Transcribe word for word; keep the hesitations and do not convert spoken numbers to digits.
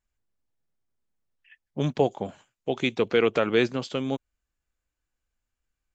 Un poco, poquito, pero tal vez no estoy muy